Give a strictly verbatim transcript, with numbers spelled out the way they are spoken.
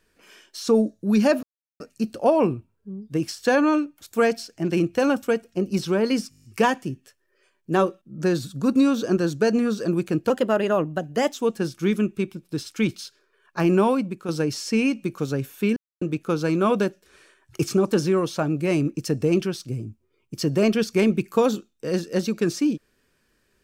So we have it all, mm. the external threats and the internal threat, and Israelis got it. Now, there's good news and there's bad news, and we can talk about it all, but that's what has driven people to the streets. I know it because I see it, because I feel it, and because I know that it's not a zero-sum game, it's a dangerous game. It's a dangerous game because, as, as you can see,